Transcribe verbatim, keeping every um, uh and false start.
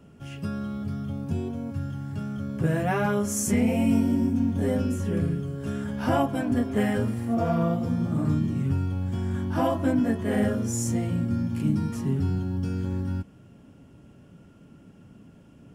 but I'll sing them through, hoping that they'll fall on you, hoping that they'll sink into